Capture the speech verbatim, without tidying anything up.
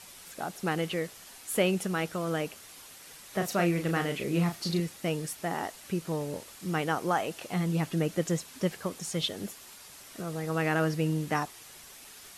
Scott's manager, saying to Michael, like, that's why you're the manager. You have to do things that people might not like, and you have to make the dis- difficult decisions. And I was like, oh my god, I was being that